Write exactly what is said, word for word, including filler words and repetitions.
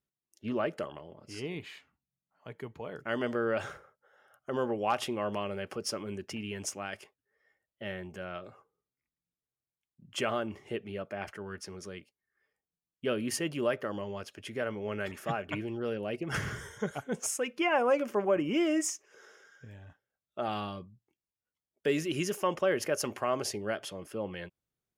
You liked Armand once. Yeesh. I like good player. I remember uh, I remember watching Armand, and I put something in the T D N Slack, and uh, John hit me up afterwards and was like, yo, you said you liked Armand Watts, but you got him at one ninety-five. Do you even really like him? It's like, yeah, I like him for what he is. Yeah. Uh, but he's, he's a fun player. He's got some promising reps on film, man.